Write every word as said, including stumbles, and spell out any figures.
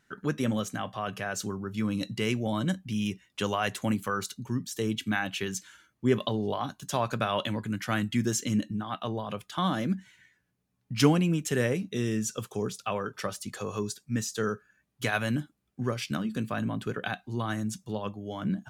with the M L S Now podcast. We're reviewing day one, the July twenty-first group stage matches. We have a lot to talk about, and we're going to try and do this in not a lot of time. Joining me today is, of course, our trusty co-host, Mister Gavin Rushnell. You can find him on Twitter at Lions Blog one.